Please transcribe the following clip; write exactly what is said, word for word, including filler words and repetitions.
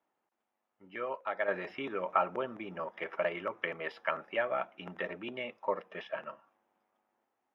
yo, agradecido al buen vino que fray Lope me escanciaba, intervine cortesano: